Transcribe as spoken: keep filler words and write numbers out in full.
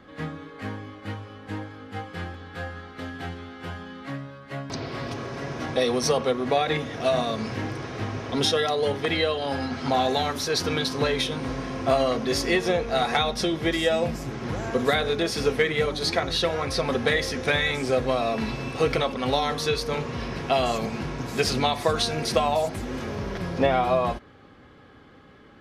Hey, what's up everybody? Um, I'm gonna show y'all a little video on my alarm system installation. Uh, this isn't a how-to video, but rather this is a video just kind of showing some of the basic things of um, hooking up an alarm system. Um, this is my first install. Now, uh,